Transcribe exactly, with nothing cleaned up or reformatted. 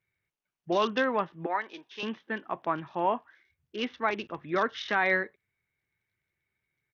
Bolder was born in Kingston upon Hull, East Riding of Yorkshire.